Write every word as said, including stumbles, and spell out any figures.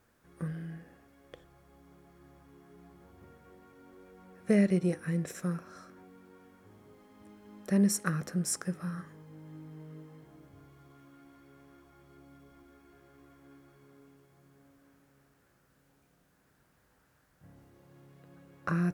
Und werde dir einfach deines Atems gewahr. Atme